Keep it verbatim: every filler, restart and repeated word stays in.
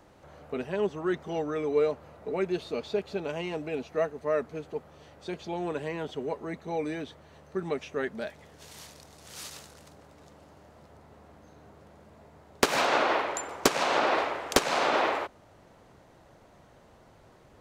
but it handles the recoil really well. The way this uh, six in the hand, being a striker fired pistol, six low in the hand, so what recoil is, pretty much straight back.